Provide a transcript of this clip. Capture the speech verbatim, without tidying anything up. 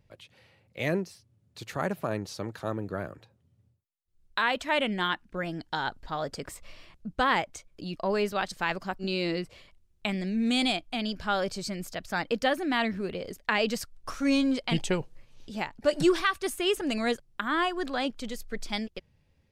much, and to try to find some common ground. I try to not bring up politics, but you always watch the five o'clock news, and the minute any politician steps on, it doesn't matter who it is. I just cringe. And, Me too. Yeah, but you have to say something, whereas I would like to just pretend it.